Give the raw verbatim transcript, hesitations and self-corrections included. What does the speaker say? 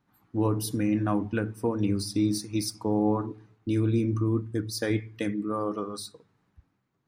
Ward's main outlet for news is his own newly improved website Tembloroso.